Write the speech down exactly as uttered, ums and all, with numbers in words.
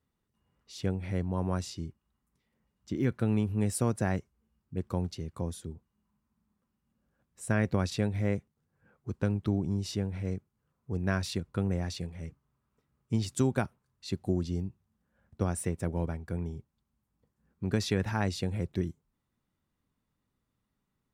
星系满满是一个光年远的所在，要讲一个故事。三个大星系有长度圆星系，有蓝色光粒仔星系。因是主角是巨人，大细十五万光年。毋过小塔的星系对